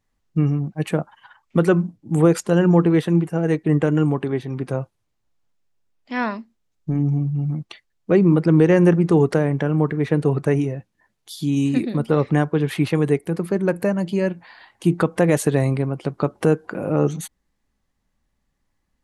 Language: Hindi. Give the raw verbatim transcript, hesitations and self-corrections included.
हम्म हम्म, अच्छा। मतलब वो एक्सटर्नल मोटिवेशन भी था और एक इंटरनल मोटिवेशन भी था। हाँ। हम्म हम्म हम्म हम्म। वही मतलब मेरे अंदर भी तो होता है, इंटरनल मोटिवेशन तो होता ही है कि मतलब अपने आप को जब शीशे में देखते हैं तो फिर लगता है ना कि यार कि कब तक ऐसे रहेंगे, मतलब कब तक